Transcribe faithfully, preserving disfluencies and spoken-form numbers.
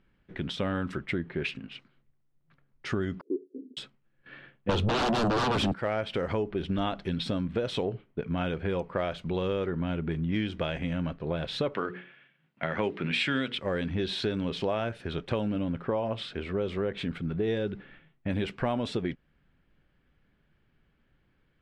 concern for true Christians. True Christians. As born-again believers in Christ, our hope is not in some vessel that might have held Christ's blood or might have been used by him at the Last Supper. Our hope and assurance are in his sinless life, his atonement on the cross, his resurrection from the dead, and his promise of eternity.